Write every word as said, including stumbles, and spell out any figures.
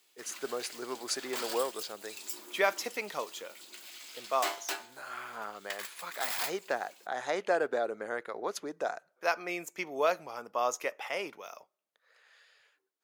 it's the most livable city in the world or something. Do you have tipping culture in bars? Nah, man. Fuck, I hate that. I hate that about America. What's with that? That means people working behind the bars get paid well.